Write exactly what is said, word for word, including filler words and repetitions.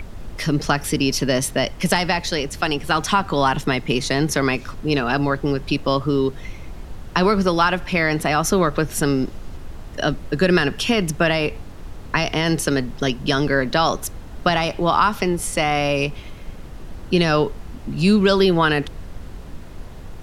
complexity to this that, because I've actually, it's funny because I'll talk to a lot of my patients or my, you know, I'm working with people who, I work with a lot of parents. I also work with some, a, a good amount of kids, but I, I, and some like younger adults, but I will often say, you know, you really want to